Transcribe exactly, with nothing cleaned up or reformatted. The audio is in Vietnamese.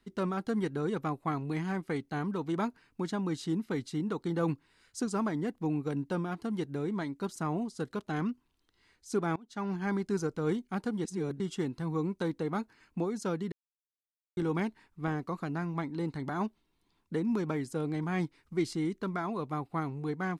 Tâm áp thấp nhiệt đới ở vào khoảng mười hai phẩy tám độ Vĩ Bắc, một trăm mười chín phẩy chín độ Kinh Đông. Sức gió mạnh nhất vùng gần tâm áp thấp nhiệt đới mạnh cấp sáu, giật cấp tám. Dự báo trong hai mươi tư giờ tới, áp thấp nhiệt đới di chuyển theo hướng Tây Tây Bắc, mỗi giờ đi được ki lô mét và có khả năng mạnh lên thành bão. Đến mười bảy giờ ngày mai, vị trí tâm bão ở vào khoảng mười ba